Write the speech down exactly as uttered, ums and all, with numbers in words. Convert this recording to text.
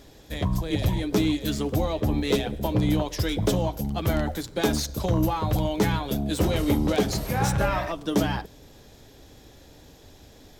E P M D is a world premiere. From New York, straight talk, America's best. Cold Wild Long Island is where we rest. The style of the rap.